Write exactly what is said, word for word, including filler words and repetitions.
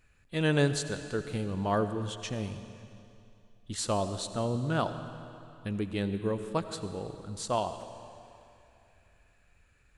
In an instant there came a marvelous change. He saw the stone melt and begin to grow flexible and soft.